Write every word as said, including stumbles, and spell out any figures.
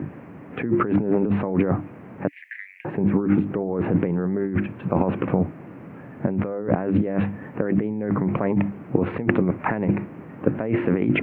Two prisoners and a soldier had died since Rufus Dawes had been removed to the hospital, and though as yet there had been no complaint or symptom of panic, the face of each